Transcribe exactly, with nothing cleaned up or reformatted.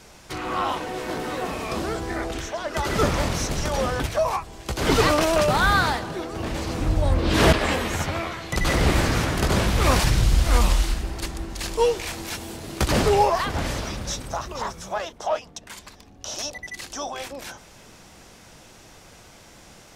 The halfway point. Keep doing